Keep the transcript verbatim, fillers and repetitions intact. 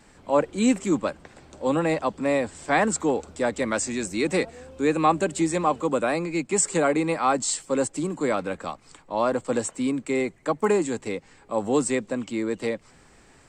और ईद के ऊपर उन्होंने अपने फैंस को क्या क्या मैसेजेस दिए थे, तो ये तमाम तर चीज़ें हम आपको बताएंगे कि किस खिलाड़ी ने आज फ़लस्तीन को याद रखा और फ़लस्तीन के कपड़े जो थे वो ज़ेब तन किए हुए थे।